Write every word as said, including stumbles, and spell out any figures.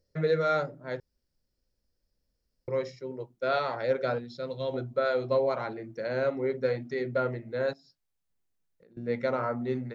هيعمل ايه بقى؟ هيروح الشغل بتاع، هيرجع للسان غامض بقى، يدور على الانتقام ويبدأ ينتقم بقى من الناس اللي كانوا عاملين